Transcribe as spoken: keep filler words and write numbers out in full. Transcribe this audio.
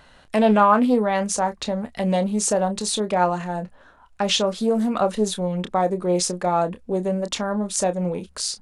And anon he ransacked him, and then he said unto Sir Galahad, I shall heal him of his wound by the grace of God within the term of seven weeks.